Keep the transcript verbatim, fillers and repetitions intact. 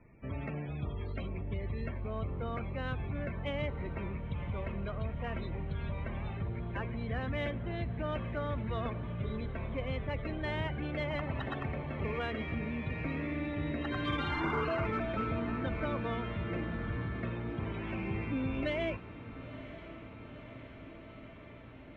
ことが増えてくこの度諦めることも身につけたくないね永遠に続く君の友運命